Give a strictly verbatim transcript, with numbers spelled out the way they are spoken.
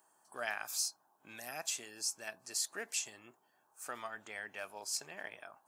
graphs matches that description from our daredevil scenario.